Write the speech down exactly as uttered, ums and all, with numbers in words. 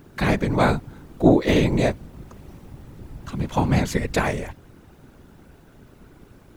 กลายเป็นว่ากูเองเนี่ยทำให้พ่อแม่เสียใจอ่ะ